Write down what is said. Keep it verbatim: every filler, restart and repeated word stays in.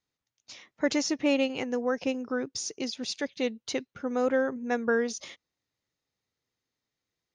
Participating in the working groups is restricted to promoter members.